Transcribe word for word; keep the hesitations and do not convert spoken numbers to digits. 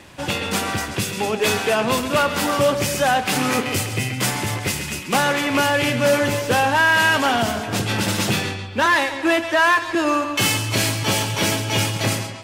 Model tahun dua puluh satu, mari-mari bersama naik keretaku.